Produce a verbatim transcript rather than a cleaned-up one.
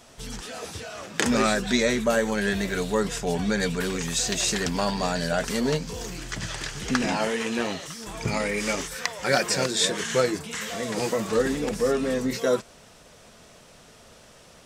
You know how it be, everybody wanted a nigga to work for a minute, but it was just shit in my mind that I, you know what I mean? Nah, I already know. I already know. I got tons of shit to play. I ain't going from Bird. You know, Birdman reached out.